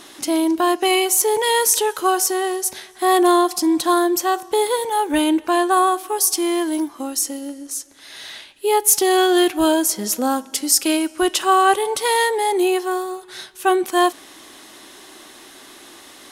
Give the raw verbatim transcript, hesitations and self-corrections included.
Tamed by basin ester courses, and oftentimes hath been arraigned by law for stealing horses. Yet still it was his luck to scape, which hardened him in evil from theft.